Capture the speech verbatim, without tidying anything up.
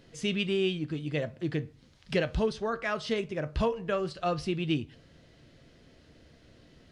C B D, you could you could you could get a post-workout shake to get a potent dose of C B D.